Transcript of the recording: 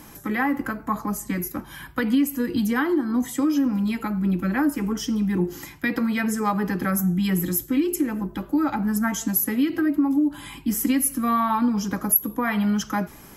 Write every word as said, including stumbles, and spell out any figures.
Бля, это как пахло средство. По действию идеально, но все же мне как бы не понравилось, я больше не беру. Поэтому я взяла в этот раз без распылителя. Вот такое однозначно советовать могу. И средство, ну, уже так отступая немножко от